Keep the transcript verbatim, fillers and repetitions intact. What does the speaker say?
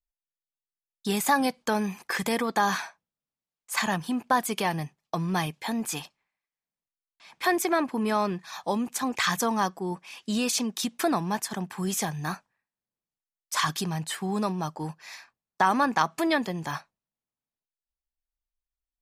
예상했던 그대로다. 사람 힘 빠지게 하는 엄마의 편지. 편지만 보면 엄청 다정하고 이해심 깊은 엄마처럼 보이지 않나? 자기만 좋은 엄마고 나만 나쁜 년 된다.